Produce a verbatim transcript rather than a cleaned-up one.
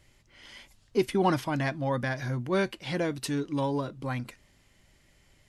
If you want to find out more about her work, head over to Lola Blank.